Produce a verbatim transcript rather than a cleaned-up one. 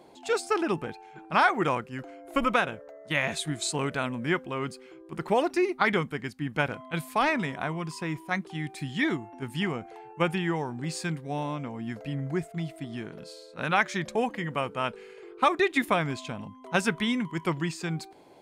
Just a little bit. And I would argue, for the better. Yes, we've slowed down on the uploads, but the quality, I don't think it's been better. And finally, I want to say thank you to you, the viewer, whether you're a recent one or you've been with me for years. And actually talking about that, how did you find this channel? Has it been with the recent